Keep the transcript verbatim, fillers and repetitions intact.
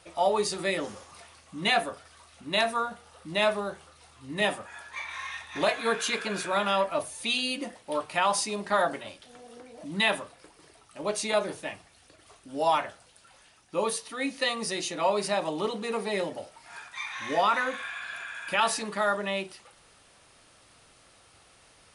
always available. Never, never, never, never let your chickens run out of feed or calcium carbonate. Never. And what's the other thing? Water. Those three things they should always have a little bit available. Water, calcium carbonate,